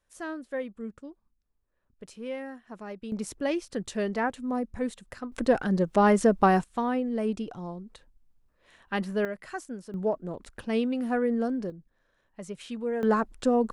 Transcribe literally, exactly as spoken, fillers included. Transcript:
Sounds very brutal, but here have I been displaced and turned out of my post of comforter and adviser by a fine lady aunt, and there are cousins and what not claiming her in London, as if she were a lapdog